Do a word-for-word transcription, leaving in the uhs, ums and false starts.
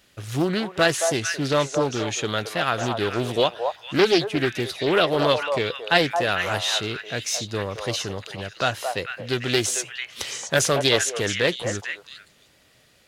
voulu passer sous un pont de chemin de fer avenue de Rouvroy. Le véhicule était trop haut, la remorque a été arrachée. Accident impressionnant qui n'a pas fait de blessés. Incendie à Esquelbecq, où le